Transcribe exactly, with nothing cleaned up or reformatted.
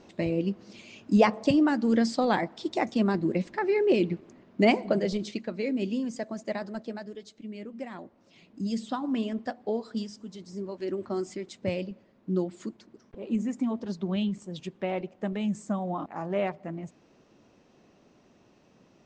pele. E a queimadura solar. O que é a queimadura? É ficar vermelho, né? Quando a gente fica vermelhinho, isso é considerado uma queimadura de primeiro grau. E isso aumenta o risco de desenvolver um câncer de pele no futuro. Existem outras doenças de pele que também são alerta, né?